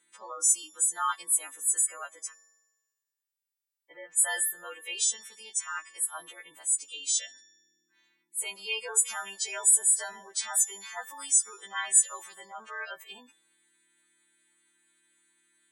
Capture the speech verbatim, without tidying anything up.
Pelosi was not in San Francisco at the time. It says the motivation for the attack is under investigation. San Diego's county jail system, which has been heavily scrutinized over the number of in